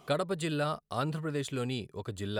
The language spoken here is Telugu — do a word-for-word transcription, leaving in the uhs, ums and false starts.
కడప జిల్లా ఆంధ్రప్రదేశ్ లోని ఒక జిల్లా.